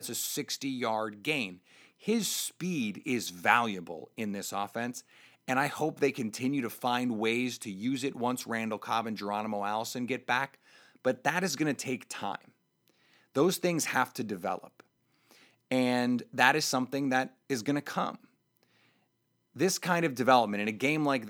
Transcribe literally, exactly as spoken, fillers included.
It's a sixty-yard gain. His speed is valuable in this offense, and I hope they continue to find ways to use it once Randall Cobb and Geronimo Allison get back, but that is going to take time. Those things have to develop, and that is something that is going to come. This kind of development in a game like